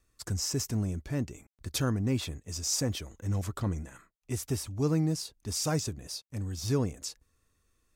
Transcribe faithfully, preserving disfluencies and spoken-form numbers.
consistently impending, determination is essential in overcoming them. It's this willingness, decisiveness, and resilience